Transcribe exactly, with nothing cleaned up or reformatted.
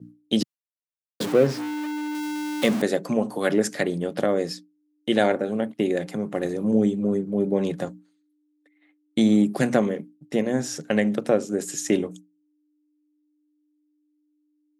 Y después empecé a como a cogerles cariño otra vez. Y la verdad es una actividad que me parece muy, muy, muy bonita. Y cuéntame, ¿tienes anécdotas de este estilo?